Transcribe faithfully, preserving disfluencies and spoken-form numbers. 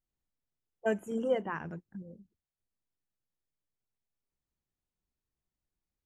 要激烈打的可以。